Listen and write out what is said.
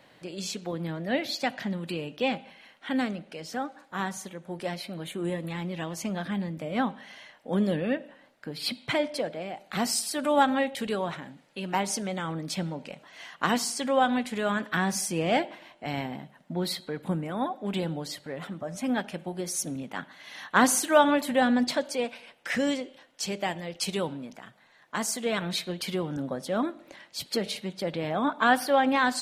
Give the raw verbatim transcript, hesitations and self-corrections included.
이십오 년을 시작한 우리에게 하나님께서 아하스를 보게 하신 것이 우연이 아니라고 생각하는데요. 오늘 그 십팔 절에 아스루 왕을 두려워한, 이 말씀에 나오는 제목이에요. 아스루 왕을 두려워한 아하스의 모습을 보며 우리의 모습을 한번 생각해 보겠습니다. 아스루 왕을 두려워하면 첫째 그 제단을 들여옵니다. 아스루의 양식을 들여오는 거죠. 십 절, 십일 절이에요. 아하스 왕이 아스루